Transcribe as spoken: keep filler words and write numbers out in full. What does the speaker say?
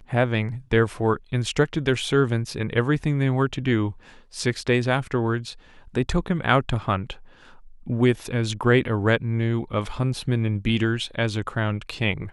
Having, therefore, instructed their servants in everything they were to do, six days afterwards they took him out to hunt, with as great a retinue of huntsmen and beaters as a crowned king.